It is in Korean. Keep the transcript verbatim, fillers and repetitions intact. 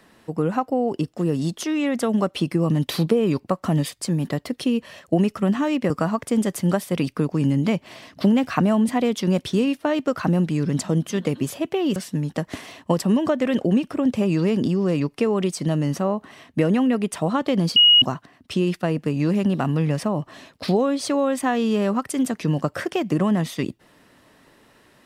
을 하고 있고요. 이주일 전과 비교하면 두 배에 육박하는 수치입니다. 특히 오미크론 하위배가 확진자 증가세를 이끌고 있는데 국내 감염 사례 중에 비에이 파이브 감염 비율은 전주 대비 세 배 있었습니다. 어, 전문가들은 오미크론 대유행 이후에 육 개월이 지나면서 면역력이 저하되는 시점과 비에이 파이브의 유행이 맞물려서 구월, 시월 사이에 확진자 규모가 크게 늘어날 수 있다.